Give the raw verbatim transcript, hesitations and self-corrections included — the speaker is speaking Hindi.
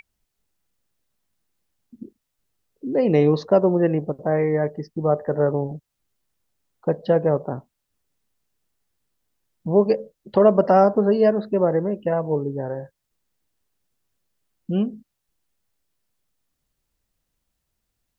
नहीं नहीं, उसका तो मुझे नहीं पता है यार, किसकी बात कर रहा हूँ। कच्चा क्या होता है वो क्या? थोड़ा बता तो सही यार, उसके बारे में क्या बोलने जा रहा है। हम्म।